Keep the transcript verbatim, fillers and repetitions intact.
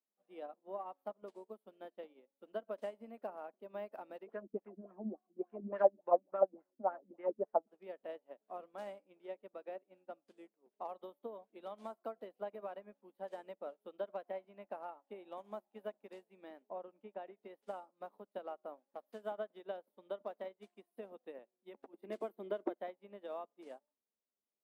दिया वो आप सब लोगों को सुनना चाहिए। सुंदर पिचाई जी ने कहा कि मैं एक अमेरिकन सिटीजन हूँ, लेकिन मेरा बहुत बड़ा दूसरा इंडिया के शब्द भी अटैच है और मैं इंडिया के बगैर इनकम्प्लीट हूँ। और दोस्तों, इलॉन मस्क और टेस्ला के बारे में पूछा जाने पर सुंदर पिचाई जी ने कहा कि Elon Musk is a crazy man और उनकी गाड़ी टेस्ला मैं खुद चलाता हूँ। सबसे ज्यादा जिलस सुंदर पिचाई जी किससे होते हैं, ये पूछने पर सुंदर पिचाई जी ने जवाब दिया,